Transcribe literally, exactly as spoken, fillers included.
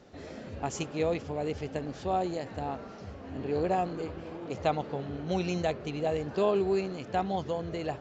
Así que hoy Fogadef está en Ushuaia, está en Río Grande, estamos con muy linda actividad en Tolwyn, estamos donde las